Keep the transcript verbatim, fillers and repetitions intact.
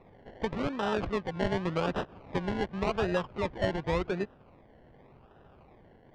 For game management and winning the match, the move never left us out of out, and it